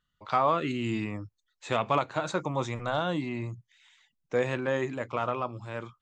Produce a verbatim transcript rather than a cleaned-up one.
acaba y se va para la casa como si nada y entonces él le, le aclara a la mujer